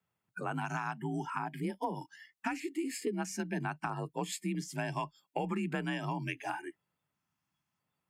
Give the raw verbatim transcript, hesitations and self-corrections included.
Klanarádu há dvě ó. Každý si na sebe natáhl kostým svého oblíbeného Megary.